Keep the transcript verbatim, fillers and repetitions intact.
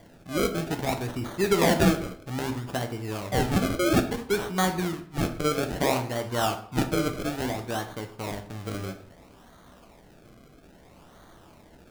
Listen to prophecy, sit over amazing practice, y'all. This might be the favorite song that got, the favorite single I got so far from the